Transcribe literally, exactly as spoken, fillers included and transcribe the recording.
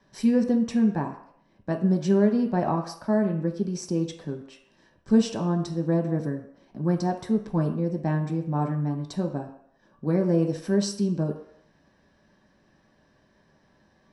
Few of them turned back, but the majority, by ox cart and rickety stagecoach, pushed on to the Red River and went up to a point near the boundary of modern Manitoba, where lay the first steamboat